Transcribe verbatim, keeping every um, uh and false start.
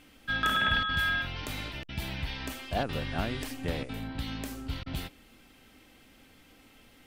Have a nice day.